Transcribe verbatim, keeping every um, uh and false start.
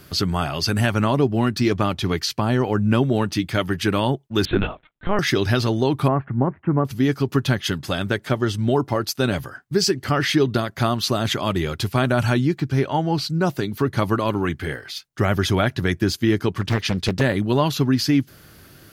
miles and have an auto warranty about to expire or no warranty coverage at all? Listen up. CarShield has a low-cost month-to-month vehicle protection plan that covers more parts than ever. Visit carshield.com slash audio to find out how you could pay almost nothing for covered auto repairs. Drivers who activate this vehicle protection today will also receive